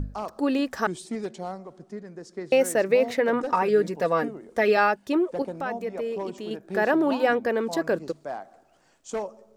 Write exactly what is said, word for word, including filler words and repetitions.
कुलीखाने सर्वेक्षणम् आयोजितवान् तया किम् उत्पाद्यते इति करमूल्याङ्कनं च कर्तुम्